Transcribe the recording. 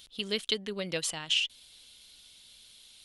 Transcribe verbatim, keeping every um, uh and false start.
He lifted the window sash.